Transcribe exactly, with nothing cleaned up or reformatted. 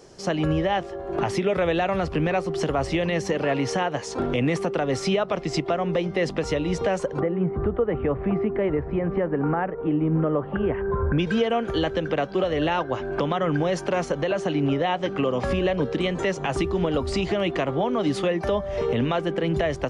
Salinidad. Así lo revelaron las primeras observaciones realizadas. En esta travesía participaron veinte especialistas del Instituto de Geofísica y de Ciencias del Mar y Limnología. Midieron la temperatura del agua, tomaron muestras de la salinidad, clorofila, nutrientes, así como el oxígeno y carbono disuelto en más de treinta estaciones.